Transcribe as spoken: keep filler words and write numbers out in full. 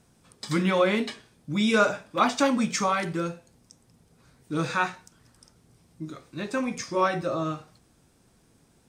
vanilla in. We uh last time we tried the the ha next time we tried the uh